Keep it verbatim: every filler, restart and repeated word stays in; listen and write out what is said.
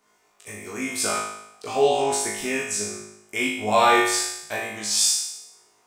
And he leaves a whole host of kids and eight wives, and he was